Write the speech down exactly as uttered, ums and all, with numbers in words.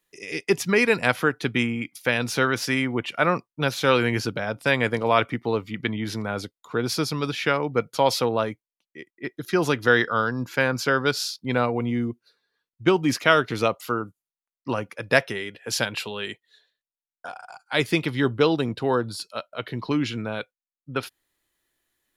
it's made an effort to be fan servicey, which I don't necessarily think is a bad thing. I think a lot of people have been using that as a criticism of the show, but it's also like, it, it feels like very earned fan service. You know, when you build these characters up for like a decade, essentially, uh, I think if you're building towards a, a conclusion that the